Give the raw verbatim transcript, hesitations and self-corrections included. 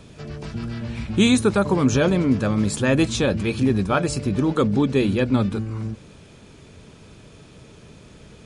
I isto tako vam želim da vam i sljedeća dve hiljade dvadeset druga bude jedna od